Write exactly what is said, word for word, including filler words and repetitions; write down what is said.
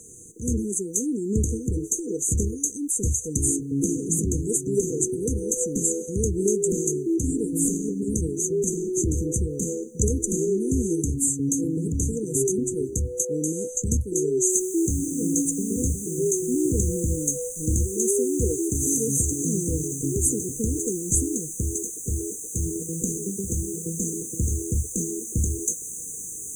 and has a roomy cabin full of style and substance. Some of this vehicle's great options: all-wheel drive, heated side mirrors, traction control, daytime running lights, remote keyless entry, remote trunk release. And what's better, mirror memory, power sunroof, power steering wheel. Let's see the car for yourself.